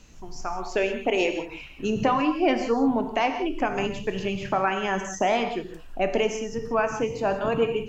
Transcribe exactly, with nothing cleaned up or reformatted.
função ao seu emprego. Então, em resumo, tecnicamente, para a gente falar em assédio, é preciso que o assediador ele